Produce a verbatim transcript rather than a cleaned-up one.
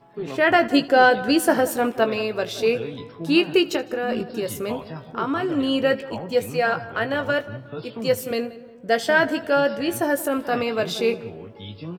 षडधिक-द्विसहस्रं तमे वर्षे कीर्तिचक्र इत्यस्मिन् अमल् नीरद् इत्यस्य अनवर् इत्यस्मिन् दशाधिक-द्विसहस्रं तमे वर्षे